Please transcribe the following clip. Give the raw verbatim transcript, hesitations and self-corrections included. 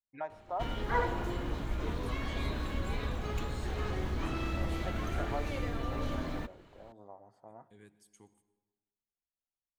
İlaçlar. O zaman sana. Evet çok